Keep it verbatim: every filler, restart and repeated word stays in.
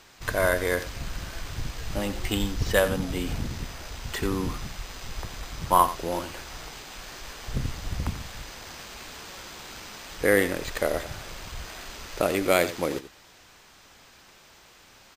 car here, nineteen seventy-two Mach one. Very nice car. Thought you guys might have